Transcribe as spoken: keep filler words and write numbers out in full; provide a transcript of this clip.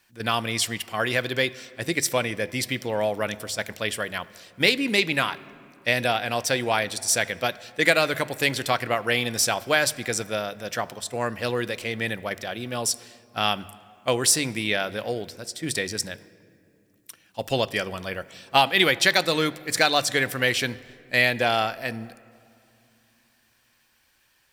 the nominees from each party have a debate. I think it's funny that these people are all running for second place right now. Maybe, maybe not. And uh, and I'll tell you why in just a second. But they got another couple things. They're talking about rain in the Southwest because of the, the tropical storm Hillary that came in and wiped out emails. Um, oh, we're seeing the uh, the old. That's Tuesdays, isn't it? I'll pull up the other one later. Um, anyway, check out The Loop. It's got lots of good information. And uh, and